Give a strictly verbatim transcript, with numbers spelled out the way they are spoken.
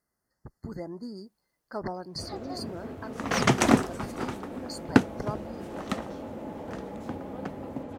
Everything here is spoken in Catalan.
Podem dir que el valencianisme ha aconseguit per fi un espai propi i únic.